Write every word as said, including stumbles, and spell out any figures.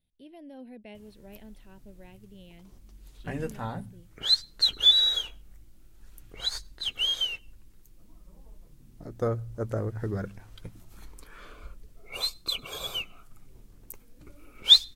Even though her bed was right on top of Raggedy Ann, she did not sleep. Eu tô, eu tô agora.